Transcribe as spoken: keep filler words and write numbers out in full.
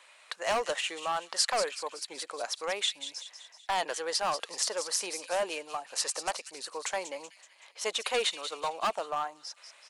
The elder Schumann discouraged Robert's musical aspirations, and as a result, instead of receiving early in life a systematic musical training, his education was along other lines,